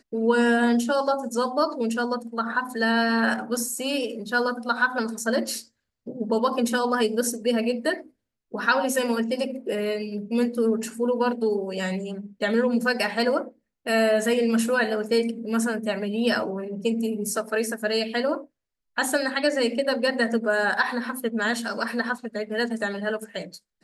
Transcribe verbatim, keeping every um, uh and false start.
وان شاء الله تتظبط، وان شاء الله تطلع حفلة. بصي ان شاء الله تطلع حفلة ما حصلتش، وباباك ان شاء الله هيتبسط بيها جدا. وحاولي زي ما قلت لك آه، انكم انتوا تشوفوا له برضه، يعني تعملوا له مفاجأة حلوة، آه، زي المشروع اللي قلت لك مثلا تعمليه، او انك انت تسافري سفرية حلوة. حاسة ان حاجة زي كده بجد هتبقى احلى حفلة معاش او احلى حفلة عيد ميلاد هتعملها له في حياته.